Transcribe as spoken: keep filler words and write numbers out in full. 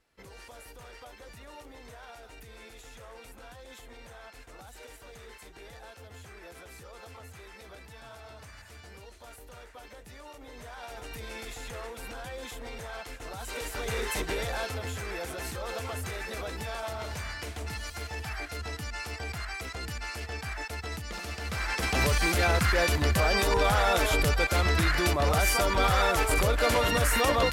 Ну постой, погоди у меня, ты еще узнаешь меня. Лаской своей тебе отомщу я за все до последнего дня. Ну постой, погоди у меня, ты еще узнаешь меня. Лаской своей тебе отомщу я за все до последнего дня. Меня опять не поняла, что-то там придумала сама. Сколько можно снова